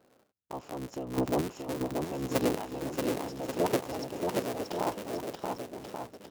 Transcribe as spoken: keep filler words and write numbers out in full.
Auf unserem Rundfunk können Sie den Anruf für den Ausbau betrachten.